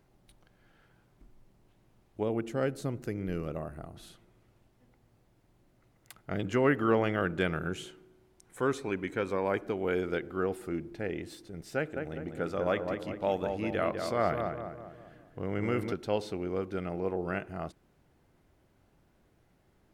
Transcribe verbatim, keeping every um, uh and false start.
Well, we tried something new at our house. I enjoy grilling our dinners, firstly because I like the way that grill food tastes, and secondly because I like to keep all the heat outside. When we moved to Tulsa, we lived in a little rent house.